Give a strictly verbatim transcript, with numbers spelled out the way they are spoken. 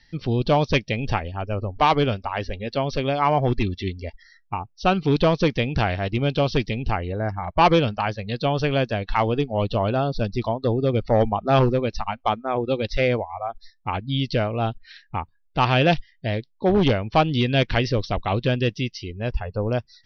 新府裝飾整齊嚇，就同巴比倫大城嘅裝飾咧啱啱好調轉嘅嚇。新府裝飾整齊係點樣裝飾整齊嘅咧嚇？巴比倫大城嘅裝飾咧就係、是、靠嗰啲外在啦，上次講到好多嘅貨物啦，好多嘅產品啦，好多嘅奢華啦，啊衣着啦啊。但係咧，誒羔羊婚宴咧，啟示錄十九章即係之前咧提到咧，